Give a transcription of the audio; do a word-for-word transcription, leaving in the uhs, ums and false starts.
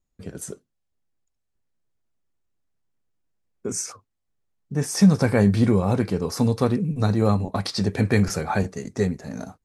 やつ。そう。で、背の高いビルはあるけど、その隣はもう空き地でペンペン草が生えていて、みたいな。